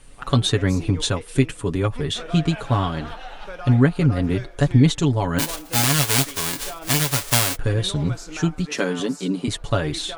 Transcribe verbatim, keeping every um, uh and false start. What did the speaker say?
Considering himself fit for the office, he declined and recommended that Mister Lawrence, a man of influence and of a fine person, should be chosen in his place.